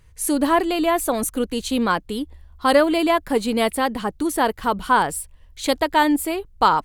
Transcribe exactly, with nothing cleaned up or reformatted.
सुधारलेल्या संस्कृतीची माती, हरवलेल्या खजिन्याचा धातूसारखा भास, शतकांचे पाप.